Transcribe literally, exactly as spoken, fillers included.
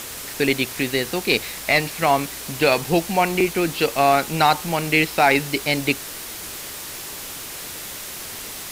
actually decreases. Okay, and from the Bhog Mandir to uh, Nath Mandir size and